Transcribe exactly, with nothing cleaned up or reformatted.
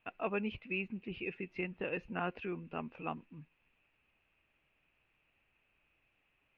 aber nicht wesentlich effizienter als Natriumdampflampen.